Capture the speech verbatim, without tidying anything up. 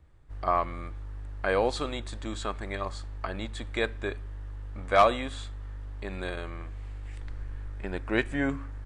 um, I also need to do something else. I need to get the values in the um, in the grid view